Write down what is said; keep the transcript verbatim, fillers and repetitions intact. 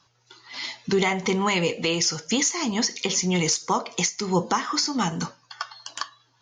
Durante nueve de esos diez años, el señor Spock estuvo bajo su mando.